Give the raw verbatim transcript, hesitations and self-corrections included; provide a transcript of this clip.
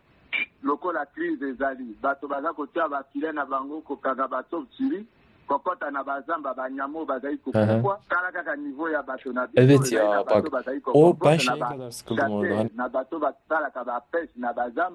lokola crise ezali bato baza kotia bakile na bango kokanga bato tsiri kokota na bazamba banyamo bazai kokwa kala kaka niveau ya bato na evet ya bak o başa kadar sıkıldım orada na bato batala ka ba pes na bazamba